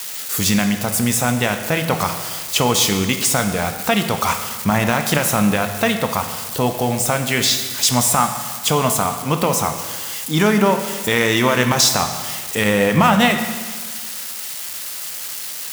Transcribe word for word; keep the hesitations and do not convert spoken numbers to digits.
藤波辰巳さんであったりとか、長州力さんであったりとか、前田明さんであったりとか、闘魂三重士橋本さん、長野さん、武藤さん、いろいろ、えー、言われました。えー、まあね、